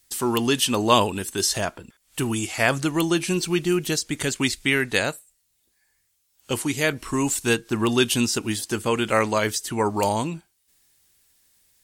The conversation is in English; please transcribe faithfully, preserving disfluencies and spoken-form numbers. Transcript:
for religion alone if this happened. Do we have the religions we do just because we fear death? If we had proof that the religions that we've devoted our lives to are wrong,